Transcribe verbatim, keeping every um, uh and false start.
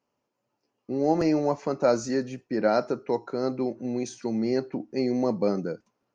Um homem em uma fantasia de pirata tocando um instrumento em uma banda.